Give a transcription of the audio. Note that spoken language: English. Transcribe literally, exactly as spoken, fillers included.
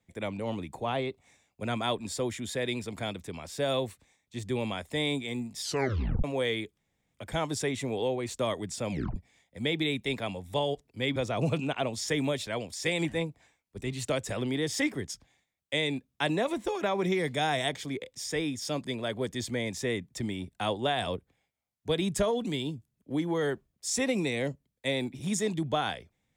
that I'm normally quiet. When I'm out in social settings, I'm kind of to myself, just doing my thing. And some way, a conversation will always start with someone. And maybe they think I'm a vault. Maybe because I wasn't, I don't say much, that I won't say anything. But they just start telling me their secrets. And I never thought I would hear a guy actually say something like what this man said to me out loud. But he told me, we were sitting there, and he's in Dubai.